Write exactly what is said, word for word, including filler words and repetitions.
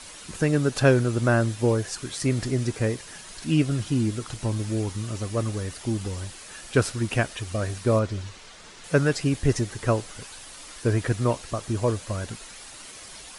something in the tone of the man's voice which seemed to indicate that even he looked upon the warden as a runaway schoolboy, just recaptured by his guardian, and that he pitied the culprit, though he could not but be horrified at